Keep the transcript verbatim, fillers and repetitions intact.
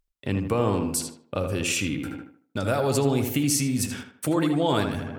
and bones of his sheep. Now that was only Theses forty-one.